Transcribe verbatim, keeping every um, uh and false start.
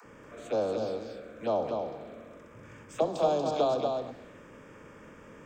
says no. Sometimes God